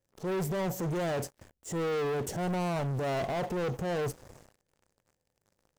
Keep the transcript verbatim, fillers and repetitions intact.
Please don't forget to turn on the upload post